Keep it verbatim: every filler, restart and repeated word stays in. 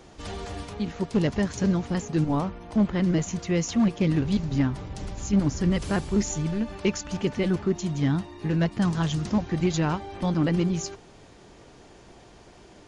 Il faut que la personne en face de moi comprenne ma situation et qu'elle le vive bien. Sinon ce n'est pas possible, expliquait-elle au quotidien, le matin, rajoutant que déjà, pendant la ménisse